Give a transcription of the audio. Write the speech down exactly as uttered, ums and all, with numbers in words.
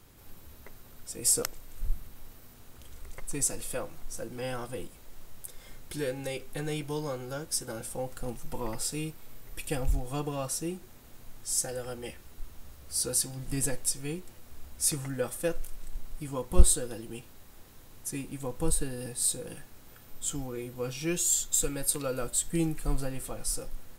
C'est ça. Tu sais, ça le ferme, ça le met en veille. Puis le Enable Unlock, c'est dans le fond quand vous brassez, puis quand vous rebrassez, ça le remet. Ça, si vous le désactivez, si vous le refaites, il va pas se rallumer. Tu sais, il va pas se, se s'ouvrir. Il va juste se mettre sur le lock screen quand vous allez faire ça.